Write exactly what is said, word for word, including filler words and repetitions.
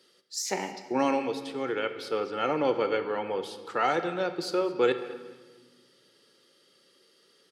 Sad. We're on almost two hundred episodes, and I don't know if I've ever almost cried in an episode, but it...